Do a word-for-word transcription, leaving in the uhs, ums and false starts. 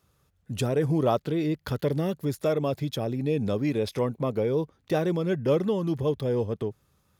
જ્યારે હું રાત્રે એક ખતરનાક વિસ્તારમાંથી ચાલીને નવી રેસ્ટોરન્ટમાં ગયો ત્યારે મને ડરનો અનુભવ થયો હતો.